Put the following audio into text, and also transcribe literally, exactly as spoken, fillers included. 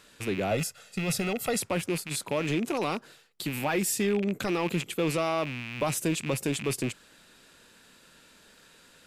legais. Se você não faz parte do nosso Discord, entra lá, que vai ser um canal que a gente vai usar bastante, bastante, bastante.